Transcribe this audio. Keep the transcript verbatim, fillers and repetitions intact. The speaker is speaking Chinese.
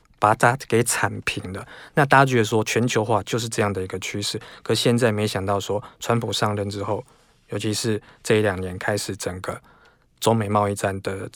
把它给铲平了。那大家觉得说全球化就是这样的一个趋势，可现在没想到说川普上任之后，尤其是这一两年开始整个中美贸易战的